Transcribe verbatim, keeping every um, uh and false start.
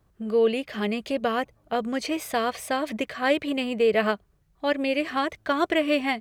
गोली खाने के बाद अब मुझे साफ साफ दिखाई भी नहीं दे रहा और मेरे हाथ कांप रहे हैं।